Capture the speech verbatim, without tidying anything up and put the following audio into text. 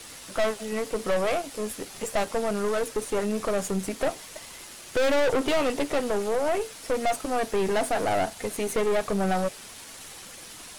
cada vez que probé, entonces está como en un lugar especial en mi corazoncito. Pero últimamente cuando voy, soy más como de pedir la salada, que sí sería como la buena.